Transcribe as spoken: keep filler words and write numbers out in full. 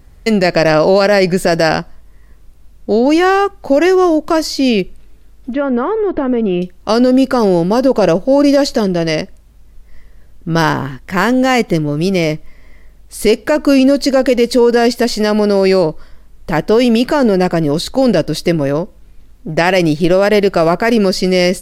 変だからお笑い草だ。おや、これはおかしい。じゃあ何のためにあのみかんを窓から放り出したんだね。まあ考えてもみね。せっかく命がけで頂戴した品物をよ、たとえみかんの中に押し込んだとしてもよ、誰に拾われるか分かりもしねえ捨